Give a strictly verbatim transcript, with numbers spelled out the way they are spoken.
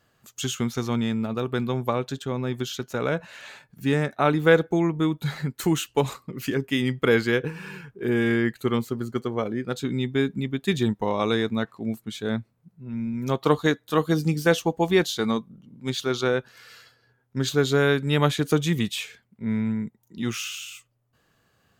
w przyszłym sezonie nadal będą walczyć o najwyższe cele, wie, a Liverpool był t- tuż po wielkiej imprezie, yy, którą sobie zgotowali, znaczy niby, niby tydzień po, ale jednak umówmy się, no trochę, trochę z nich zeszło powietrze, no myślę, że myślę, że nie ma się co dziwić, yy, już